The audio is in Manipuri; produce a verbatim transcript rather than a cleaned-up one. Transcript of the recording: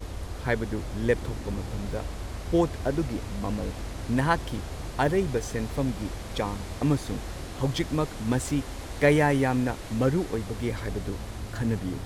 ꯍꯥꯏꯕꯗꯨ ꯂꯦꯞꯊꯣꯛꯄ ꯃꯇꯝꯗ, ꯄꯣꯠ ꯑꯗꯨꯒꯤ ꯃꯃꯜ, ꯅꯍꯥꯛꯀꯤ ꯑꯔꯩꯕ ꯁꯦꯟꯐꯝꯒꯤ ꯆꯥꯡ, ꯑꯃꯁꯨꯡ ꯍꯧꯖꯤꯛꯃꯛ ꯃꯁꯤ ꯀꯌꯥ ꯌꯥꯝꯅ ꯃꯔꯨꯑꯣꯏꯕꯒꯦ ꯍꯥꯏꯕꯗꯨ ꯈꯟꯅꯕꯤꯌꯨ꯫